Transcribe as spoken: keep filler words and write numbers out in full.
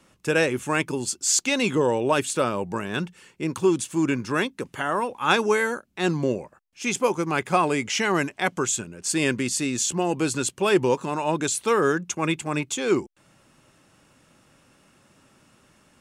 Today, Frankel's Skinny Girl lifestyle brand includes food and drink, apparel, eyewear, and more. She spoke with my colleague Sharon Epperson at C N B C's Small Business Playbook on August third, twenty twenty-two.